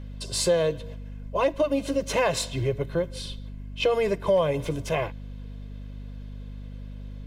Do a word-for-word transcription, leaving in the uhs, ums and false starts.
said, "Why put me to the test, you hypocrites? Show me the coin for the tax."